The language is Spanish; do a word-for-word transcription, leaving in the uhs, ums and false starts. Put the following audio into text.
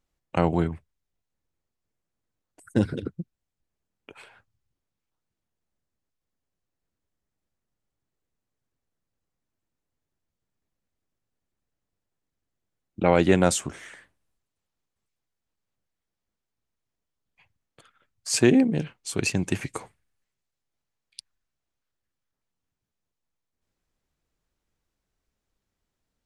A huevo. La ballena azul. Sí, mira, soy científico.